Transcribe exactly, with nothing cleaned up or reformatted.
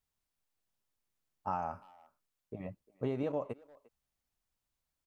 Ah, qué bien. Oye, Diego,